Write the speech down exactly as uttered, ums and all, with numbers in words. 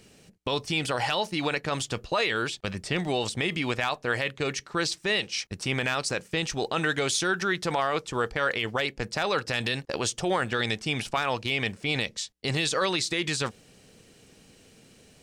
Both teams are healthy when it comes to players, but the Timberwolves may be without their head coach Chris Finch. The team announced that Finch will undergo surgery tomorrow to repair a right patellar tendon that was torn during the team's final game in Phoenix. In his early stages of